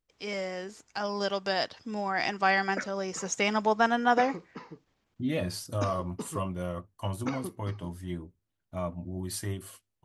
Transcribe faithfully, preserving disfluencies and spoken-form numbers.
is a little bit more environmentally sustainable than another? Yes, um, from the consumer's point of view, um, we will save